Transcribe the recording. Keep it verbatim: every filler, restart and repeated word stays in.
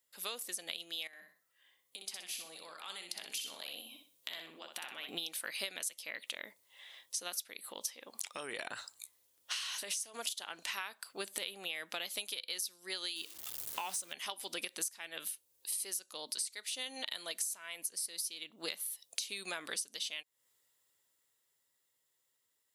Kavoth is an Ymir, intentionally or unintentionally, and what that might mean for him as a character. So that's pretty cool too. Oh yeah. There's so much to unpack with the Ymir, but I think it is really awesome and helpful to get this kind of physical description and like signs associated with two members of the Shan.